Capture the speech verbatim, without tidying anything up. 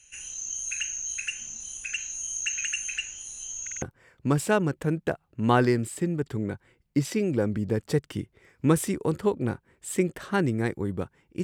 ꯃꯁꯥ ꯃꯊꯟꯇ ꯃꯥꯂꯦꯝ ꯁꯤꯟꯕ ꯊꯨꯡꯅ ꯏꯁꯤꯡ ꯂꯝꯕꯤꯗ ꯆꯠꯈꯤ꯫ ꯃꯁꯤ ꯑꯣꯟꯊꯣꯛꯅ ꯁꯤꯡꯊꯥꯅꯤꯡꯉꯥꯏ ꯑꯣꯏꯕ